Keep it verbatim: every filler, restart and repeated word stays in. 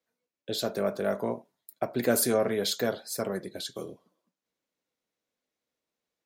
Esate baterako, aplikazio horri esker zerbait ikasiko du.